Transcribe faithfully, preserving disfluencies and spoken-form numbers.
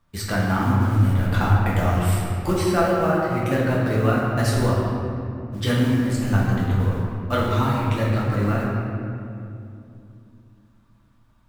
इसका नाम उन्होंने रखा एडोल्फ। कुछ सालों बाद हिटलर का परिवार एसोआ जर्मनी में स्थलांतरित हुआ और वहाँ हिटलर का परिवार